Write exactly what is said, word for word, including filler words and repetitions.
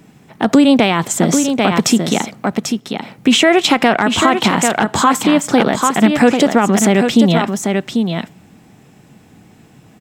A bleeding diathesis, a bleeding diathesis or petechia. or petechia. Be sure to check out our sure podcast, out our paucity of platelets, and approach to thrombocytopenia.